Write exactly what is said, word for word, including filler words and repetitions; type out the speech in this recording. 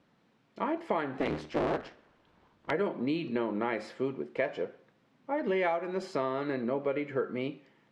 I'd fine, thanks, George. I don't need no nice food with ketchup. I'd lay out in the sun and nobody'd hurt me,